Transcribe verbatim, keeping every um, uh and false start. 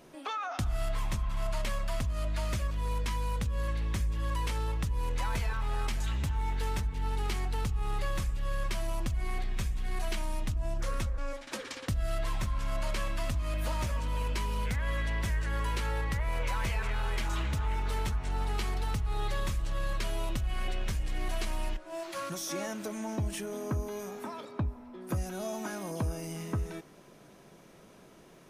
Lo siento mucho, pero me voy.